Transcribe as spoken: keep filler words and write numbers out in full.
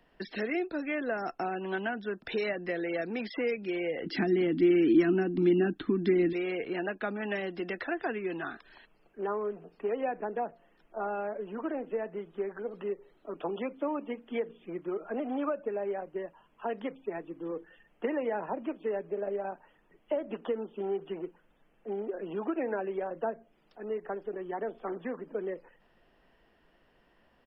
Staring Pagela and another pair delia mixege Charlie Yana Mina Tude Yana Camuna de Caracariuna. Now, Tia Tanda, you couldn't say the Tongeto, the Gibbs, and never Delaya, the Hargips had to do. Delaya, Hargips had Delaya, Ed came singing. You couldn't alia that and they cancel the Yara Sanju.